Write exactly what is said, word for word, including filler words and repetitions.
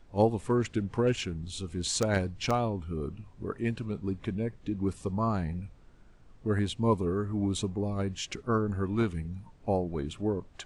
All the first impressions of his sad childhood were intimately connected with the mine, where his mother, who was obliged to earn her living, always worked.